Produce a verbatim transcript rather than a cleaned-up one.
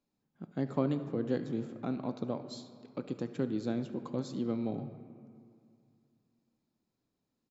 Iconic projects with unorthodox architectural designs will cost even more.